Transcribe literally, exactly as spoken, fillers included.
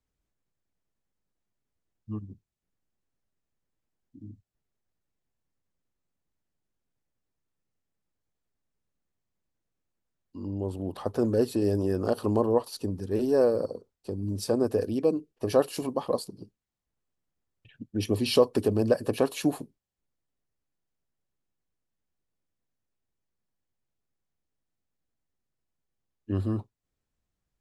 مم. مظبوط. حتى ما بقتش يعني، انا اخر مره رحت اسكندريه كان من سنه تقريبا، انت مش عارف تشوف البحر اصلا يعني. مش مفيش شط كمان، لا انت مش عارف تشوفه. مهم.